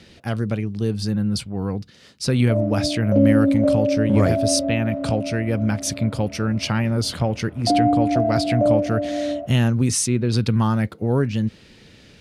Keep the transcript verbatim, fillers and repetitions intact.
everybody lives in in this world. So you have Western American culture, you right. have Hispanic culture, you have Mexican culture and China's culture, Eastern culture, Western culture, and we see there's a demonic origin.